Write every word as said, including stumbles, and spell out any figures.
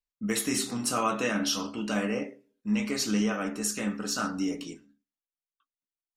Beste hizkuntza batean sortuta ere, nekez lehia gaitezke enpresa handiekin.